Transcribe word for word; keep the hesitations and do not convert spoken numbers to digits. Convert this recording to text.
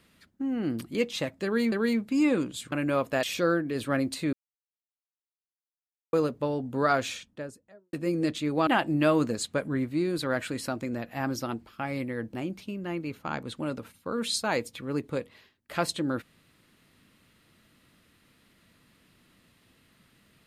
Hmm, you check the, re the reviews. Want to know if that shirt is running too. Toilet bowl brush does everything that you want. You might not know this, but reviews are actually something that Amazon pioneered. nineteen ninety-five was one of the first sites to really put customer